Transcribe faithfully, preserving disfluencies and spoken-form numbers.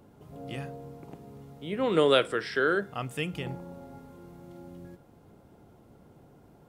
Yeah. You don't know that for sure. I'm thinking.